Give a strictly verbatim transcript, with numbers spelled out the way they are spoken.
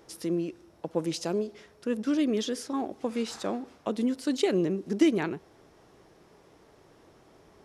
z tymi opowieściami, które w dużej mierze są opowieścią o dniu codziennym Gdynian.